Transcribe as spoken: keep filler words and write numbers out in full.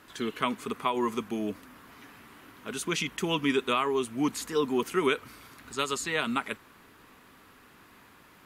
to account for the power of the bow. I just wish he'd told me that the arrows would still go through it, because as I say, I knack it